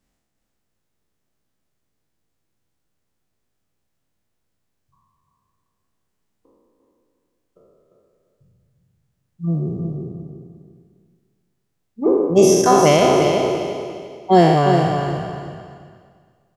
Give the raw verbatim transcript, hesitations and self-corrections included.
ネスカフェ？はいはいはい。